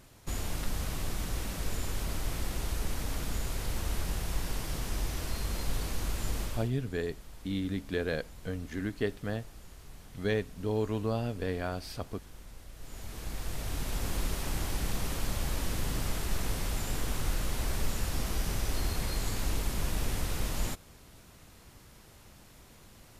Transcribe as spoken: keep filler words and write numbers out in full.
Hayır ve iyiliklere öncülük etme ve doğruluğa veya sapık